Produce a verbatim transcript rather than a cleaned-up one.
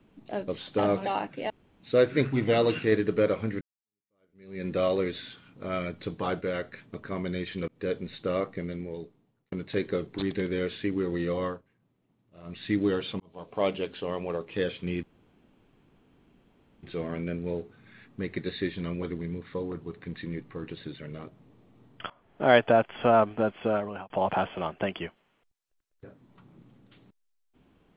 of, of stock. Of stock yeah. So I think we've allocated about one hundred five million dollars uh, to buy back a combination of debt and stock, and then we'll going to take a breather there, see where we are, um, see where some of our projects are and what our cash needs are, and then we'll make a decision on whether we move forward with continued purchases or not. All right, that's um, that's uh, really helpful. I'll pass it on. Thank you.